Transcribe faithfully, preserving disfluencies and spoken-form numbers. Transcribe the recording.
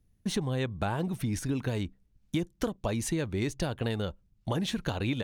അനാവശ്യമായ ബാങ്ക് ഫീസുകൾക്കായി എത്ര പൈസയാ വേസ്റ്റ് ആക്കണേന്ന് മനുഷ്യർക്ക് അറിയില്ല.